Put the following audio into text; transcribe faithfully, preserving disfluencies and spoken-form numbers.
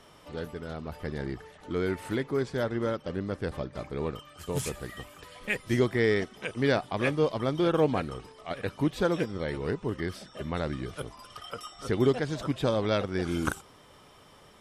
No hay nada más que añadir. Lo del fleco ese arriba también me hacía falta, pero bueno, todo perfecto. Digo que, mira, hablando hablando de romanos, escucha lo que te traigo, ¿eh? Porque es, es maravilloso. Seguro que has escuchado hablar del